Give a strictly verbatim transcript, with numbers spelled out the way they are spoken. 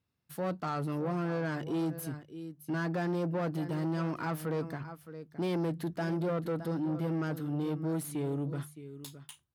four thousand one hundred eighty na-aga n'ebe ọdịda anyanwụ Afrịka, na-emetụta ndị ọtụtụ ndị mmadụ n'ebe o si eruba.